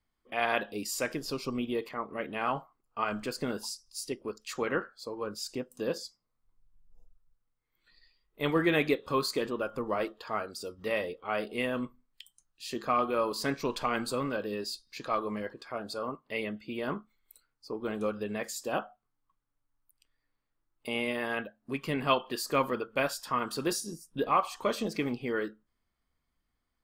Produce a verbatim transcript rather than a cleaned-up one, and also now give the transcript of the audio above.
add a second social media account right now. I'm just going to stick with Twitter, so I'll go ahead and skip this. And we're going to get posts scheduled at the right times of day. I am Chicago Central Time Zone, that is Chicago American Time Zone, A M P M. So we're going to go to the next step. And we can help discover the best time. So this is the question is given here.